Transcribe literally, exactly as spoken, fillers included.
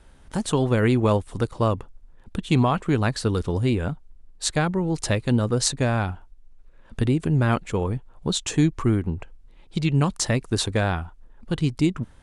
That's all very well for the club, but you might relax a little here. Scarborough will take another cigar. But even Mountjoy was too prudent. He did not take the cigar, but he did